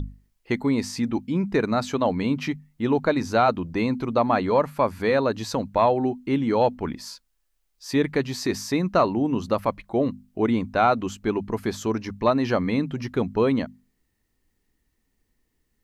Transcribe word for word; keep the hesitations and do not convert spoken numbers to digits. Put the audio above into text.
reconhecido internacionalmente e localizado dentro da maior favela de São Paulo, Heliópolis. Cerca de sessenta alunos da Fapcom, orientados pelo professor de planejamento de campanha